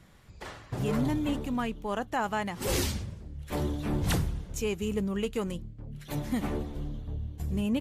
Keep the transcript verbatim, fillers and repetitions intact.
എന്നേക്കുമായി പുറത്താവാനാ. ചെവിയിൽ നുള്ളിക്കോ നീ. നിനക്ക്